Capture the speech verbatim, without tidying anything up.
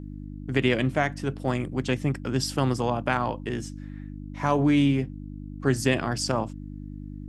video. In fact, to the point, which I think this film is a lot about, is how we present ourselves.